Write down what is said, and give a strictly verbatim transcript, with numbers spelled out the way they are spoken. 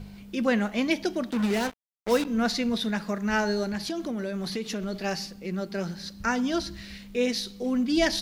Y bueno, en esta oportunidad, hoy no hacemos una jornada de donación como lo hemos hecho en, otras, en otros años, es un día